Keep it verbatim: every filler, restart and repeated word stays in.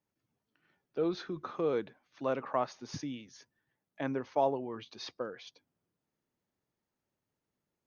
Those who could fled across the seas, and their followers dispersed.